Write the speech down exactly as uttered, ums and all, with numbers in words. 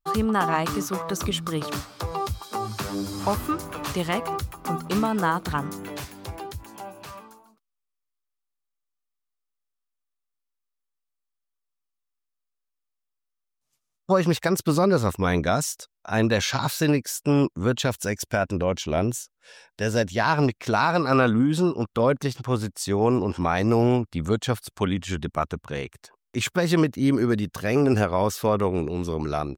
Achim Nareike sucht das Gespräch. Offen, direkt und immer nah dran. Freue ich mich ganz besonders auf meinen Gast, einen der scharfsinnigsten Wirtschaftsexperten Deutschlands, der seit Jahren mit klaren Analysen und deutlichen Positionen und Meinungen die wirtschaftspolitische Debatte prägt. Ich spreche mit ihm über die drängenden Herausforderungen in unserem Land.